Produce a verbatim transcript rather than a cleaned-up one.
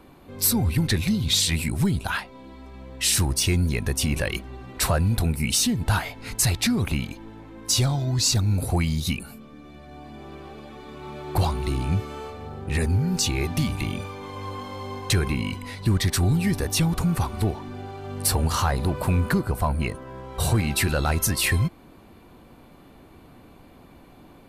坐拥着历史与未来，数千年的积累，传统与现代在这里交相辉映。广陵，人杰地灵，这里有着卓越的交通网络，从海陆空各个方面汇聚了来自全